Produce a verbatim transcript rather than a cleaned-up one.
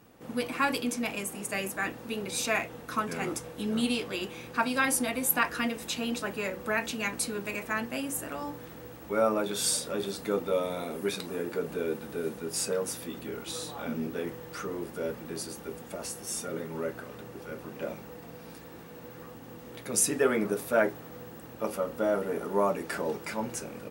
with how the internet is these days about being to share content yeah. immediately, have you guys noticed that kind of change, like you're branching out to a bigger fan base at all? Well, I just I just got the recently I got the, the the sales figures, and they prove that this is the fastest selling record we've ever done. Considering the fact of a very radical content.